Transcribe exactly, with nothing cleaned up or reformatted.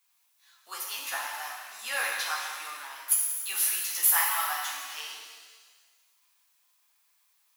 With InDriver, you're in charge of your rides. You're free to decide how much you pay.